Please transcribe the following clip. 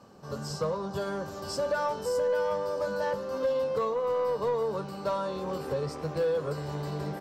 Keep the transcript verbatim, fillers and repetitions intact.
But soldier, so don't say no, but let me go, and I will face the daring